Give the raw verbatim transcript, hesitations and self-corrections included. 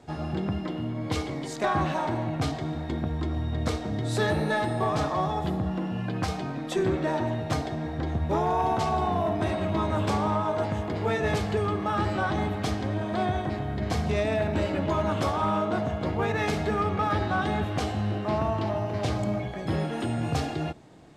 Sky high, send that boy off to die. Oh, make me wanna holler the way they do my life. Yeah, make me wanna holler the way they do my life. Oh.